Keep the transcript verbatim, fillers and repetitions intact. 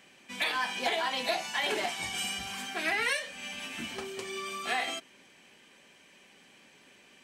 Uh, yeah, I need it. I need it. Alright.